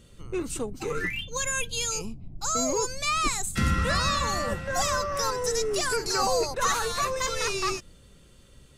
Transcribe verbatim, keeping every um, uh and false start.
It's okay. What are you? Oh, mess! No! Welcome to the jungle! No, please!